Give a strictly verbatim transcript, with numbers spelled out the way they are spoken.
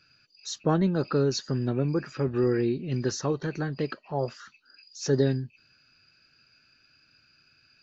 Spawning occurs from November to February in the South Atlantic off southern